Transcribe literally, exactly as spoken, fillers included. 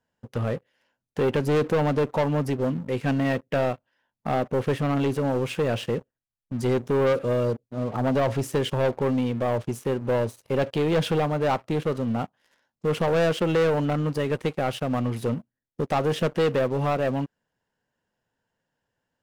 করতে হয়। তো এটা যেহেতু আমাদের কর্মজীবন, এখানে একটা প্রফেশনালিজম অবশ্যই আসে। যেহেতু আমাদের অফিসের সহকর্মী বা অফিসের বস এরা কেউই আসলে আমাদের আত্মীয় স্বজন না, তো সবাই আসলে অন্যান্য জায়গা থেকে আসা মানুষজন, তো তাদের সাথে ব্যবহার এমন